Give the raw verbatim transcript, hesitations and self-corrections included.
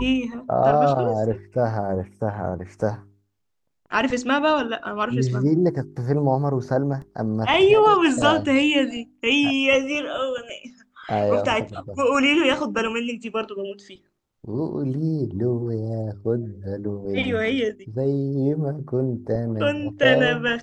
ايه متعرفهاش اه خالص؟ عرفتها عرفتها عرفتها. عارف اسمها بقى ولا لا؟ انا معرفش مش اسمها. دي اللي كانت في فيلم عمر وسلمى اما ايوه اتخانق؟ بالظبط، آه. هي دي هي دي الاغنيه. ايوه وبتاعت افتكرتها. وقولي له ياخد باله منك، دي برضو بموت فيها. وقولي له ياخد باله ايوه مني هي دي. زي ما كنت انا كنت انا بخاف.